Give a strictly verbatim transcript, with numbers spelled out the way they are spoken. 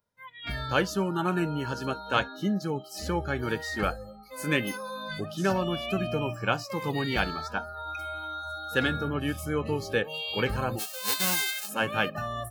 大正ななねんに始まった金城基地商会の歴史は、常に沖縄の人々の暮らしとともにありました。セメントの流通を通して、これからも笑顔を伝えたい。